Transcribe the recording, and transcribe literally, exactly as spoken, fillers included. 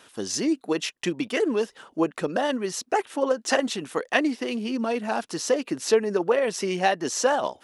physique which, to begin with, would command respectful attention for anything he might have to say concerning the wares he had to sell.